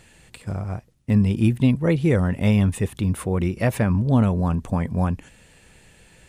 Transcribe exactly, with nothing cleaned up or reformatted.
uh, in the evening right here on A M fifteen forty, F M one oh one point one.